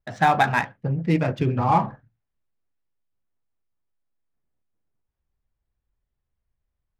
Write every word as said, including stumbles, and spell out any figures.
Tại sao bạn lại muốn thi vào trường đó?